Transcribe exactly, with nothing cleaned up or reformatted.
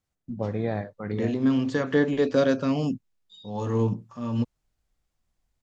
बढ़िया है, बढ़िया है। डेली मैं उनसे अपडेट लेता रहता हूँ। और